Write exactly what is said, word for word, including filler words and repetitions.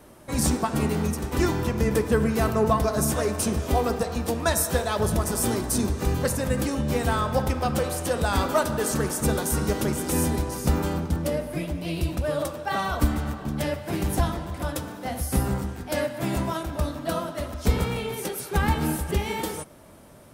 You my enemies, you give me victory. I'm no longer a slave to all of the evil mess that I was once a slave to. Resting in you, and I'm walking by faith till I run this race till I see your faces. Every knee will bow, every tongue confess, everyone will know that Jesus Christ is.